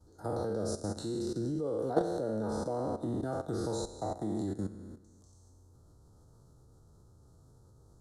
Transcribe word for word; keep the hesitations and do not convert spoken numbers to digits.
hatte das Paket lieber gleich beim Nachbarn im Erdgeschoss abgegeben.